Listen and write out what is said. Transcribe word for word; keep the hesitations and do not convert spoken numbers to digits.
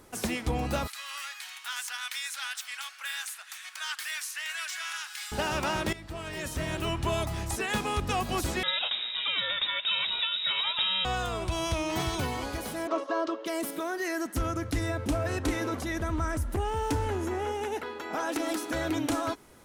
Na segunda foi as amizades que não presta. Na terceira eu já tava me conhecendo um pouco. Cê voltou por cima. Cê gostando que é escondido, tudo que é proibido te dá mais prazer. A gente terminou.